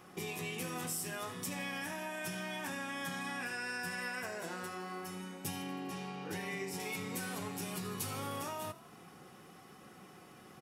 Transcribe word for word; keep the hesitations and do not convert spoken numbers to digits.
Bring yourself down, raising up the road.